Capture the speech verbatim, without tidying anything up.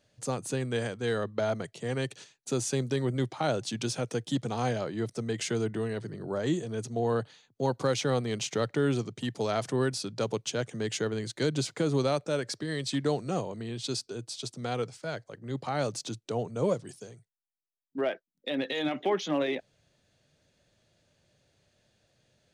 It's not saying they ha- they're a bad mechanic. It's the same thing with new pilots. You just have to keep an eye out. You have to make sure they're doing everything right, and it's more more pressure on the instructors or the people afterwards to double check and make sure everything's good. Just because without that experience, you don't know. I mean, it's just it's just a matter of the fact. Like new pilots just don't know everything. Right, and and unfortunately.